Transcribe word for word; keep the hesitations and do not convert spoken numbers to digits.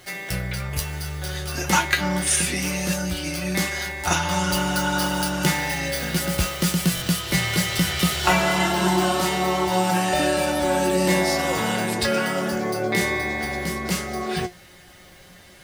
I can't feel you either. I know whatever it is I've done.